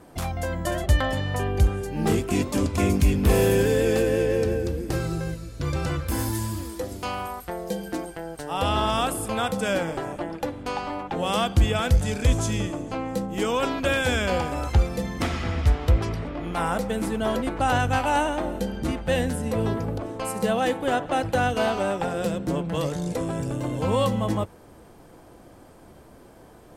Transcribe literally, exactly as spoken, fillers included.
ni kitu kingine. Asnate wapi Auntie Richie Yonde, mapenzi unaonipa gaga kipenzi yo sijawahi kuyapata gaga popote. Oh mama